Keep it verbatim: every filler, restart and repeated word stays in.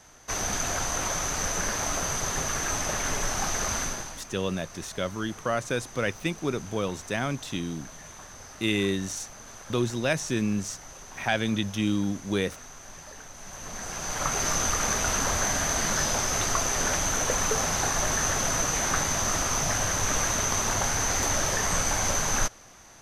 Still in that discovery process, but I think what it boils down to is those lessons having to do with